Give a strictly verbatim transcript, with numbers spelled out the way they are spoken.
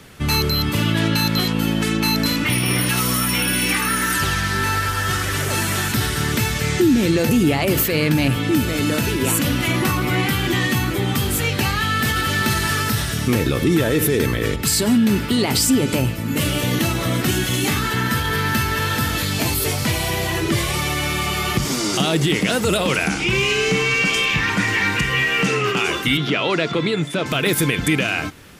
Melodía F M. Melodía. Melodía F M. Son las siete. Ha llegado la hora. Aquí y ahora comienza Parece Mentira